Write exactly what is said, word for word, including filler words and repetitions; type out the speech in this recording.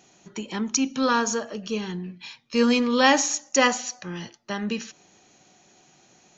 the empty plaza again, feeling less desperate than before.